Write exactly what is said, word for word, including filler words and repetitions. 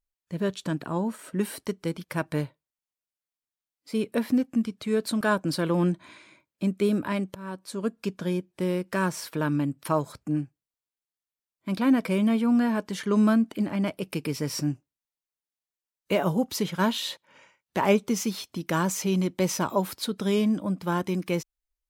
Der Wirt stand auf, lüftete die Kappe. Sie öffneten die Tür zum Gartensalon, in dem ein paar zurückgedrehte Gasflammen pfauchten. Ein kleiner Kellnerjunge hatte schlummernd in einer Ecke gesessen. Er erhob sich rasch, beeilte sich, die Gashähne besser aufzudrehen und war den Gästen